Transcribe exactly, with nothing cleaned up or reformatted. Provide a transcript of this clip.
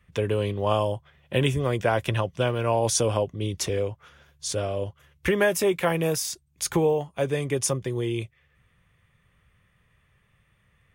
they're doing well. Anything like that can help them and also help me too. So premeditate kindness, it's cool. I think it's something we